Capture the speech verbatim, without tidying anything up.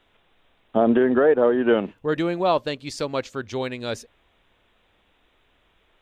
I'm doing great. How are you doing? We're doing well. Thank you so much for joining us.